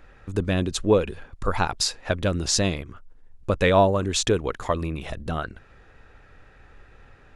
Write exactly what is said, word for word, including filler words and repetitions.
The bandits would, perhaps, have done the same, but they all understood what Carlini had done.